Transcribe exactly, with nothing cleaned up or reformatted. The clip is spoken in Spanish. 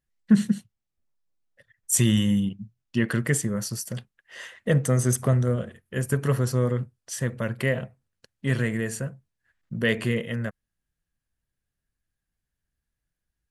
Sí, yo creo que sí va a asustar. Entonces, cuando este profesor se parquea y regresa, ve que en la...